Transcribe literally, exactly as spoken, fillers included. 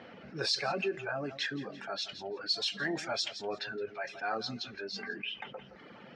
The Skagit Valley Tulip Festival is a spring festival attended by thousands of visitors.